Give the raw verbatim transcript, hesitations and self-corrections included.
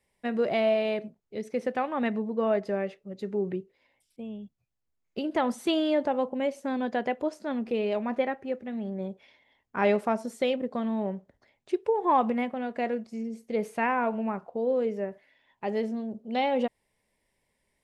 É, bu- é- eu esqueci até o nome, é Bubu Gods, eu acho, de Bubi. Sim. Então, sim, eu tava começando, eu tô até postando, que é uma terapia pra mim, né? Aí eu faço sempre quando, tipo um hobby, né? Quando eu quero desestressar alguma coisa, às vezes, não, né, eu já